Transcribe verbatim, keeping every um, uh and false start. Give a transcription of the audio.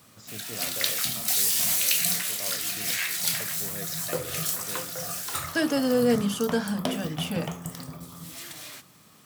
新西兰的咖啡反而做到了一定的时间就不会开了，对对对对对，你说的很准确。